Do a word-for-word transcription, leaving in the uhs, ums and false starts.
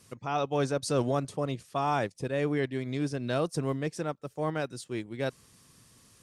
The Pilot Boys episode one twenty-five. Today we are doing news and notes, and we're mixing up the format this week. We got